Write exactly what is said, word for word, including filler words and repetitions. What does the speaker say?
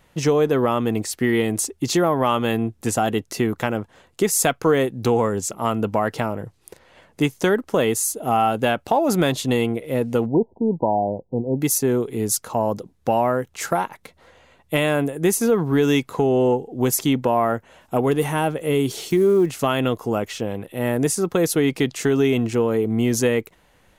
enjoy the ramen experience, Ichiran Ramen decided to kind of give separate doors on the bar counter. The third place uh, that Paul was mentioning at the whiskey bar in Ebisu is called Bar Track. And this is a really cool whiskey bar uh, where they have a huge vinyl collection. And this is a place where you could truly enjoy music.